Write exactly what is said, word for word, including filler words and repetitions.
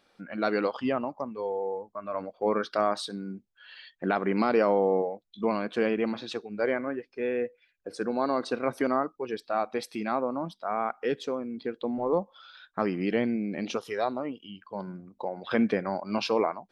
en la biología, ¿no? Cuando, cuando a lo mejor estás en, en la primaria o, bueno, de hecho ya iría más en secundaria, ¿no? Y es que el ser humano, al ser racional, pues está destinado, ¿no? Está hecho, en cierto modo, a vivir en, en sociedad, ¿no? Y, y con, con gente, no, no sola, ¿no?